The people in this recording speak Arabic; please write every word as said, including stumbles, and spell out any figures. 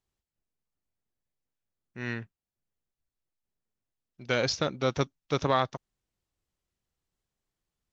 امم. ده است... ده ده ده تبع